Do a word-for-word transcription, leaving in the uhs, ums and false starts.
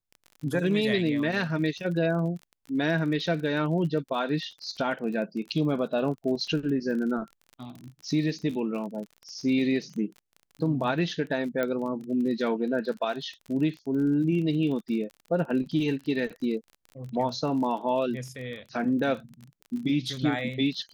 गर्मी में गर्मी में जाएंगे नहीं, हम मैं लोग। हमेशा गया हूँ। मैं हमेशा गया हूँ जब बारिश स्टार्ट हो जाती है। क्यों, मैं बता रहा हूँ, कोस्टल रीजन है ना। हाँ। सीरियसली बोल रहा हूँ भाई, सीरियसली। तुम हम्म। बारिश के टाइम पे अगर वहां घूमने जाओगे ना, जब बारिश पूरी फुल्ली नहीं होती है पर हल्की हल्की रहती है, ओके। मौसम, माहौल, जैसे ठंडक, बीच की जुलाई। बीच